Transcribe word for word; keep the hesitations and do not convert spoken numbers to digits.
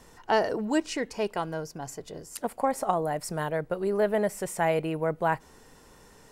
Uh, what's your take on those messages? Of course all lives matter, but we live in a society where Black